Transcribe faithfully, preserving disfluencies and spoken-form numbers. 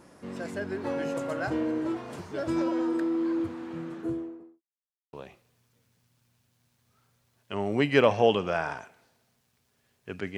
Ça c'est du chocolat. And when we get a hold of that, it begins.